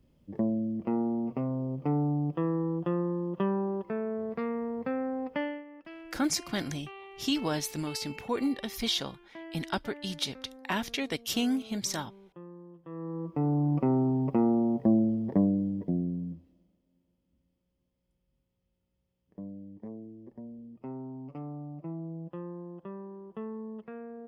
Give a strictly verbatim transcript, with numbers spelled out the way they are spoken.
Consequently, he was the most important official in Upper Egypt after the king himself.